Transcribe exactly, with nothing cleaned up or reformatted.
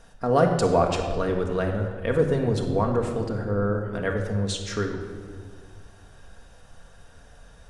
I liked to watch her play with Lena. Everything was wonderful to her, and everything was true.